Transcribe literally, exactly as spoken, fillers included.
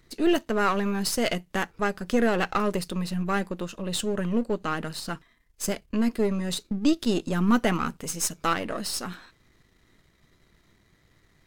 Yllättävää oli myös se, että vaikka kirjoille altistumisen vaikutus oli suurin lukutaidossa, se näkyi myös digi- ja matemaattisissa taidoissa.